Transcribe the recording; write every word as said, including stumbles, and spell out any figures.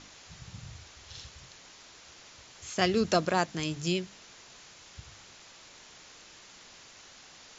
салют обратно иди